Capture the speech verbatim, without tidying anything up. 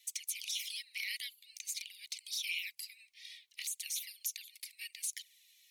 Es geht tatsächlich viel mehr darum, dass die Leute nicht hierher kommen, als dass wir uns darum kümmern, dass